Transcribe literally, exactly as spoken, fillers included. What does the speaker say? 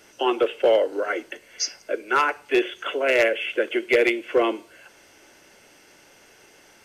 on the far right, uh, not this clash that you're getting from